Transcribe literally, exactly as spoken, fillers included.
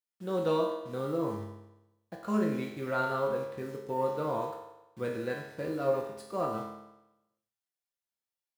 No dog, no loan. Accordingly, he ran out and killed the poor dog when the letter fell out of its collar.